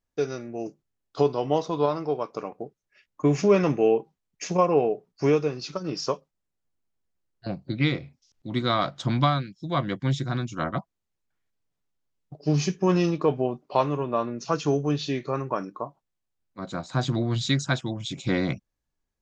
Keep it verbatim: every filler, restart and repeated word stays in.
때는 뭐 더 넘어서도 하는 것 같더라고. 그 후에는 뭐 추가로 부여된 시간이 있어? 어, 그게 우리가 전반, 후반 몇 분씩 하는 줄 알아? 구십 분이니까 뭐 반으로 나는 사십오 분씩 하는 거 아닐까? 맞아. 사십오 분씩, 사십오 분씩 해.